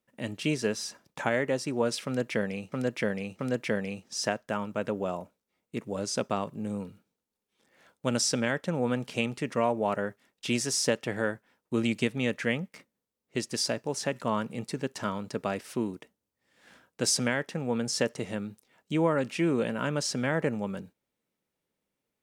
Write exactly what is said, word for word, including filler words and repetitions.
And Jesus, tired as he was from the journey, from the journey, from the journey, sat down by the well. It was about noon. When a Samaritan woman came to draw water, Jesus said to her, "Will you give me a drink?" His disciples had gone into the town to buy food. The Samaritan woman said to him, "You are a Jew, and I'm a Samaritan woman.